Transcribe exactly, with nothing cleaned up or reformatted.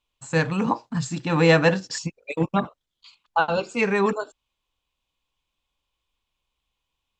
hacerlo, así que voy a ver si reúno, a ver si reúno